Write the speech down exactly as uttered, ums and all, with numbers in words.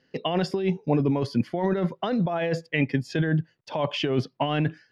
honestly, one of the most informative, unbiased, and considered talk shows on